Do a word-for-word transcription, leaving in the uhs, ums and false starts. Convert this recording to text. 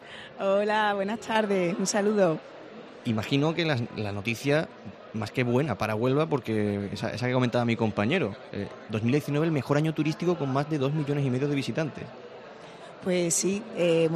Hola, buenas tardes, un saludo. Imagino que la, la noticia, más que buena para Huelva, porque esa, esa que comentaba mi compañero, eh, dos mil diecinueve el mejor año turístico con más de dos millones y medio de visitantes. Pues sí, eh,